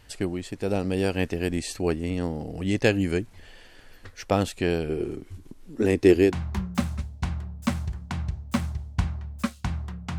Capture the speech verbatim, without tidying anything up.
Parce que oui, c'était dans le meilleur intérêt des citoyens. On, on y est arrivé. Je pense que l'intérêt...